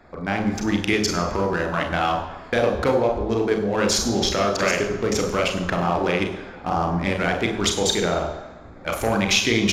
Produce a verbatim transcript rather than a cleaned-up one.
ninety-three kids in our program right now. That'll go up a little bit more as school starts. Right. Typically some freshmen come out late. Um, and I think we're supposed to get a, a foreign exchange